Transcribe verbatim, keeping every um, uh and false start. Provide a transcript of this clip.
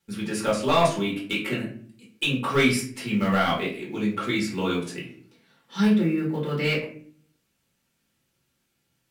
as we discussed last week, it can increase team morale. It, it will increase loyalty. はい、ということで、